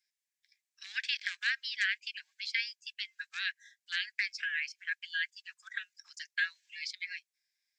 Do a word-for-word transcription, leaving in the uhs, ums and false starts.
อ๋อที่แถวบ้านมีร้านที่แบบว่าไม่ใช่ที่เป็นแบบว่าร้านแฟรนไชส์ใช่ไหมคะเป็นร้านที่แบบเขาทำออกจากเตาเลยใช่ไหมเอ่ย